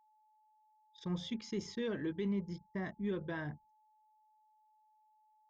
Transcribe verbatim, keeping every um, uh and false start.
Son successeur, le bénédictin Urbain